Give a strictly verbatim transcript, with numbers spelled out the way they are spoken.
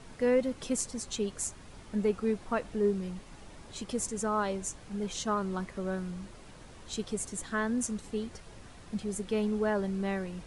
Gerda kissed his cheeks, and they grew quite blooming. She kissed his eyes, and they shone like her own. She kissed his hands and feet, and he was again well and merry.